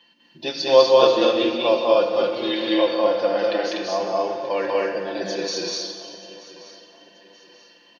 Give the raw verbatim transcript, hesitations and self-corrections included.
This was the beginning of a new field of mathematics now called analysis.